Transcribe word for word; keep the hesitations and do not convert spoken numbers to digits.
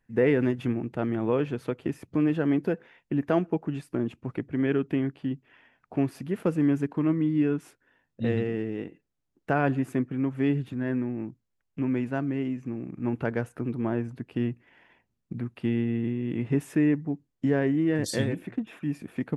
ideia, né, de montar minha loja, só que esse planejamento, é- ele tá um pouco distante, porque primeiro eu tenho que conseguir fazer minhas economias, Uhum. é, tá ali sempre no verde, né, no, no mês a mês, não, não tá gastando mais do que, do que recebo, e aí é, é- Sim. fica difícil, fica